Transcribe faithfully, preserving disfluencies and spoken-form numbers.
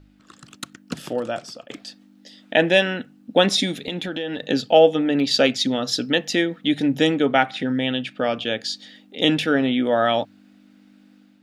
for that site. And then once you've entered in as all the many sites you want to submit to, you can then go back to your Manage Projects, enter in a U R L,